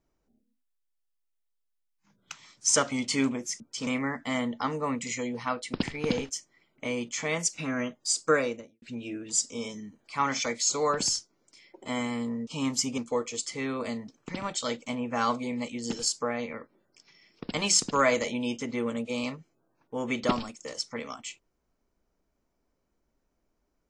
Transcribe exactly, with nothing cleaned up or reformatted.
Sup YouTube, it's T-Gamer, and I'm going to show you how to create a transparent spray that you can use in Counter-Strike Source and K M C Game Fortress two, and pretty much like any Valve game that uses a spray, or any spray that you need to do in a game will be done like this, pretty much.